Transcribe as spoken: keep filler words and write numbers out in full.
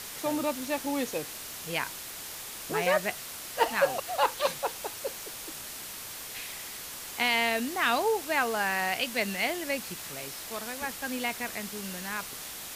Zonder dat we zeggen hoe is het. Ja. Hoe maar ja, we, nou. uh, nou, wel, uh, ik ben de hele week ziek geweest. Vorige week was het dan niet lekker en toen daarna